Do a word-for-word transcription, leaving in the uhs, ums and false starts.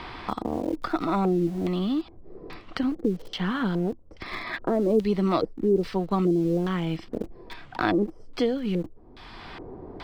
Oh, come on, honey. Don't be shocked. I may be the most beautiful woman alive, but I'm still your